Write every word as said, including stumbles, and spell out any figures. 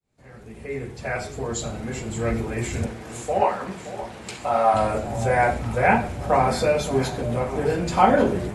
The head of Task Force on Emissions Regulation and Reform, uh, that that process was conducted entirely